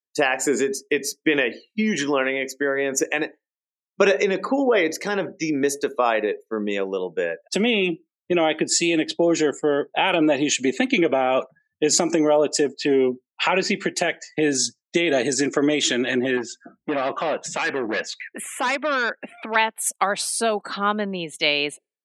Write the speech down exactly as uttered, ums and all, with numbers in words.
taxes. It's it's been a huge learning experience, and but in a cool way, it's kind of demystified it for me a little bit. To me, you know, I could see an exposure for Adam that he should be thinking about is something relative to how does he protect his data, his information, and his, you know, I'll call it cyber risk. Cyber threats are so common these days.